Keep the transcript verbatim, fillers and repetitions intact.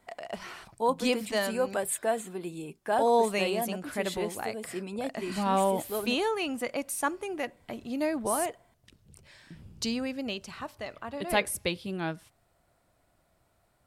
give them all these incredible like wow, feelings. It's something that, you know what, do you even need to have them? I don't it's know. It's like speaking of